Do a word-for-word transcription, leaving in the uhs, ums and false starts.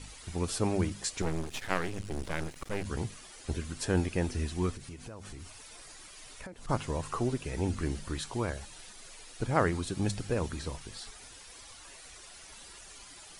For some weeks during which Harry had been down at Clavering and had returned again to his work at the Adelphi, Count Pateroff called again in Bloomsbury Square, but Harry was at Mister Beilby's office.